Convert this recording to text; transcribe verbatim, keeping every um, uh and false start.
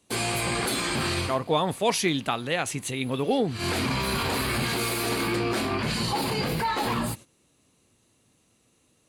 Gaurkoan Fosil taldea hitz egingo dugu.